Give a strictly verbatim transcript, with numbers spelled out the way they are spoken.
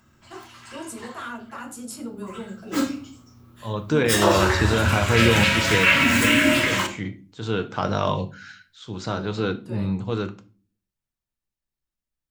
有几个大大机器都没有用过。哦，对，我其实还会用一些工具，就是爬到树上，就是嗯，或者